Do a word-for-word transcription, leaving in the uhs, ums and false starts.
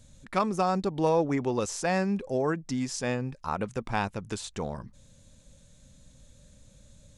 If it comes on to blow, we will ascend or descend out of the path of the storm.